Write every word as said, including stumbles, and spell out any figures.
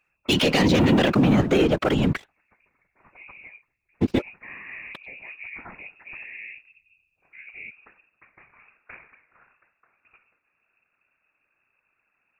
¿Y qué canciones me recomiendas de ella, por ejemplo?